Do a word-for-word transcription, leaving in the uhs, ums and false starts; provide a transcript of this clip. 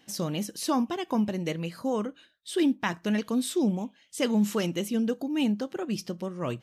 razones son para comprender mejor su impacto en el consumo, según fuentes y un documento provisto por Reuters.